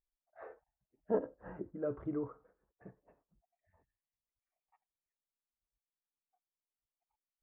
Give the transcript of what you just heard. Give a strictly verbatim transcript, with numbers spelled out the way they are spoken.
Il a pris l'eau.